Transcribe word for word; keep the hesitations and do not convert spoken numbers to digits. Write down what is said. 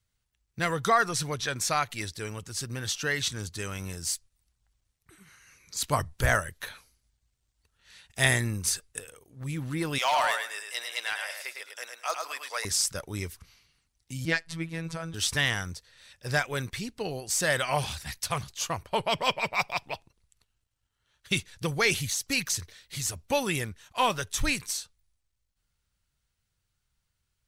Now, regardless of what Jen Psaki is doing, what this administration is doing is it's barbaric. And we really are in, in, in, in I think, an, an ugly place that we have yet to begin to understand that when people said, oh, that Donald Trump, he, the way he speaks, and he's a bully, and oh, the tweets.